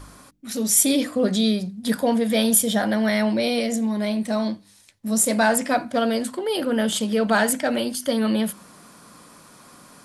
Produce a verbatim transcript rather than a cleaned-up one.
o círculo de, de convivência já não é o mesmo, né? Então, você básica, pelo menos comigo, né? Eu cheguei, eu basicamente tenho a minha